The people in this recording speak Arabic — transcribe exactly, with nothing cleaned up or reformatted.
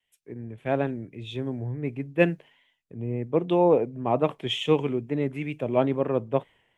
ان فعلا الجيم مهم جدا، ان برضو مع ضغط الشغل والدنيا دي بيطلعني بره الضغط